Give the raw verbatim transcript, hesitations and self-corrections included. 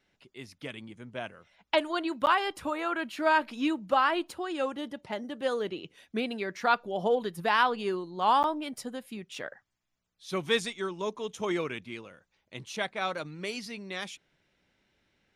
is getting even better. And when you buy a Toyota truck, you buy Toyota dependability, meaning your truck will hold its value long into the future. So visit your local Toyota dealer and check out amazing national